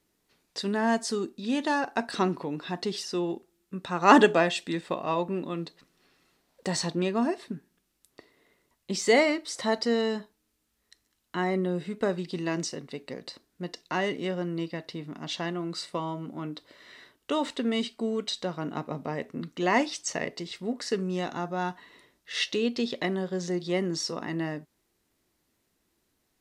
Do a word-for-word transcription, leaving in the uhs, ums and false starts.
Zu nahezu jeder Erkrankung hatte ich so ein Paradebeispiel vor Augen und das hat mir geholfen. Ich selbst hatte eine Hypervigilanz entwickelt mit all ihren negativen Erscheinungsformen und durfte mich gut daran abarbeiten. Gleichzeitig wuchs in mir aber stetig eine Resilienz, so eine